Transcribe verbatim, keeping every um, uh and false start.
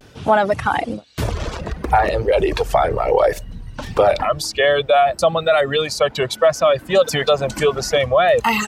one of a kind. I am ready to find my wife, but I'm scared that someone that I really start to express how I feel to doesn't feel the same way. I have